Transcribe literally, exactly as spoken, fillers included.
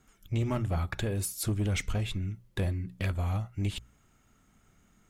Niemand wagte es zu widersprechen, denn er war nicht